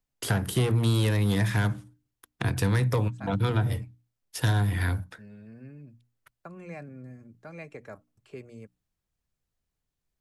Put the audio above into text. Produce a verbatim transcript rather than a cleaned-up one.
สารเคมีอะไรเงี้ยครับอาจจะไม่ตรงตามเท่าไหร่ใช่ครับอืมต้องเรียนต้องเรียนเกี่ยวกับเคมี